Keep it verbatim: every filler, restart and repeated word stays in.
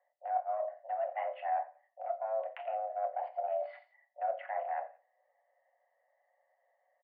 no hope, no adventure, no old painful destinies, no treasure.